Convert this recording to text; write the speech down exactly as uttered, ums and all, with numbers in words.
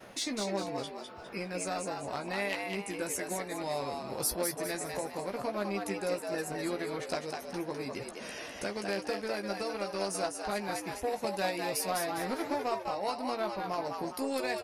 Iši na odmor i na zabavu, a ne niti da se gonimo osvojiti ne znam koliko vrhova, niti da ne znam jurimo šta god drugo vidjeti. Tako da je to bila jedna dobra doza planinarskih pohoda i osvajanja vrhova, pa odmora, pa malo kulture.